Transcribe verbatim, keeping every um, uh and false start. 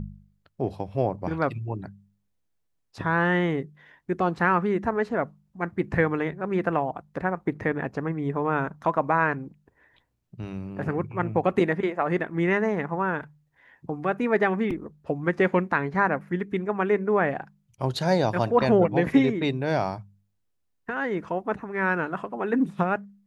โอ้เขาโหดว่ะคือแบบที่นู่นอ่ะใช่คือตอนเช้าอะพี่ถ้าไม่ใช่แบบมันปิดเทอมอะไรเงี้ยก็มีตลอดแต่ถ้าแบบปิดเทอมเนี่ยอาจจะไม่มีเพราะว่าเขากลับบ้านอืแต่สมมติวันปกมตินะพี่เสาร์อาทิตย์อะมีแน่ๆเพราะว่าผมปาร์ตี้ประจำพี่ผมไปเจอคนต่างชาติแบบฟิลิปปินส์ก็มาเล่นด้วยอ่ะเอาใช่เหรอขอนแล้วโคตรโหแก่นแบบดเลยพี่ พวกฟิลิปปินส์ด้วยเหรอใช่เขามาทำงานอ่ะแล้วเขาก็มาเล่นบาส